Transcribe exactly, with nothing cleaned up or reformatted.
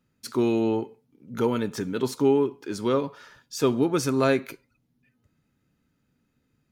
school, going into middle school as well. So what was it like